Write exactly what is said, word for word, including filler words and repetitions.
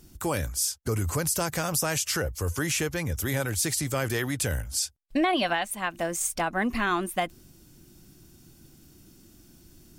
Quince. Go to quince.com slash trip for free shipping and three sixty-five day returns. Many of us have those stubborn pounds that